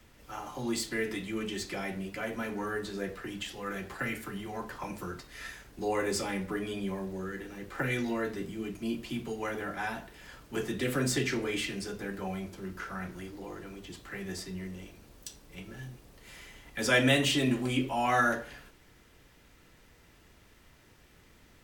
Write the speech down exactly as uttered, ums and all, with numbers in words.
Uh, Holy Spirit, that you would just guide me, guide my words as I preach, Lord. I pray for your comfort, Lord, as I am bringing your word. And I pray, Lord, that you would meet people where they're at with the different situations that they're going through currently, Lord. And we just pray this in your name. Amen. As I mentioned, we are